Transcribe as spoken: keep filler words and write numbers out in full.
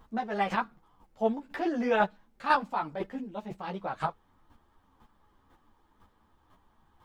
ไม่เป็นไรครับผมขึ้นเรือข้ามฝั่งไปขึ้นรถไฟฟ้าดีกว่าครับ